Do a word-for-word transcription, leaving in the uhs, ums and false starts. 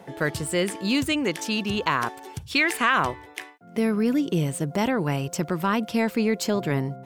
purchases using the T D app. Here's how. There really is a better way to provide care for your children.